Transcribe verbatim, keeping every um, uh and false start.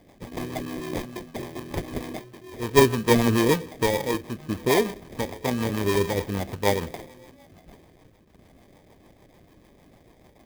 Reversion down here to eight sixty-four, not somewhere near the bottom at the bottom.